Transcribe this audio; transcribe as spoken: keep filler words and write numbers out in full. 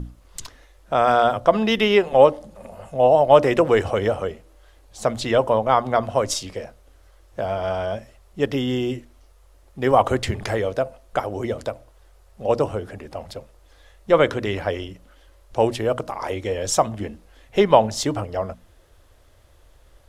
誒咁呢啲我我我哋都會去一去，甚至有一個啱啱開始嘅誒、呃、一啲，你話佢團契又得，教會又得，我都去佢哋當中，因為佢哋係抱住一個大嘅心願，希望小朋友啦。